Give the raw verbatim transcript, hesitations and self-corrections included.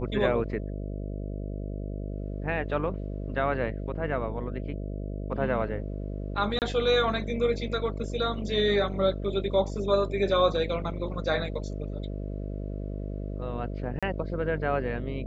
ঘুরতে যাওয়া উচিত। হ্যাঁ চলো, যাওয়া যায়। কোথায় যাবা বলো দেখি, কোথায় যাওয়া যায়? আমি আসলে অনেকদিন ধরে চিন্তা করতেছিলাম যে আমরা একটু যদি কক্সবাজার দিকে যাওয়া যায়, কারণ আমি কখনো যাই নাই কক্সবাজার। ও আচ্ছা, হ্যাঁ কক্সবাজার যাওয়া যায়। আমি